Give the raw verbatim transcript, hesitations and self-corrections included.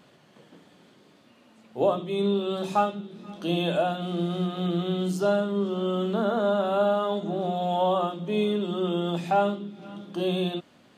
وبالحق أنزلناه وبالحق